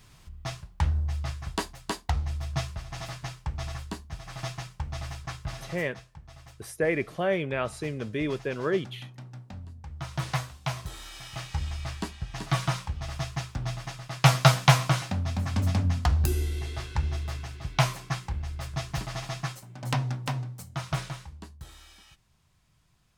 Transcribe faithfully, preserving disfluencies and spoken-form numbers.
Tenth, the stated claim now seemed to be within reach.